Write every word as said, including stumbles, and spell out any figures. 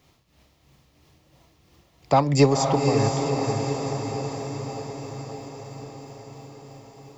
там где выступает